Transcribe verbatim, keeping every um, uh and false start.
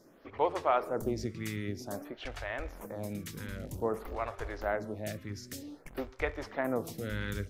Both of us are basically science fiction fans, and uh, of course one of the desires we have is to get this kind of uh,